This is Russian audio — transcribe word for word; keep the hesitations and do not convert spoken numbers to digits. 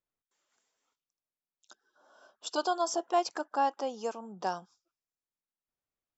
что то у нас опять какая то ерунда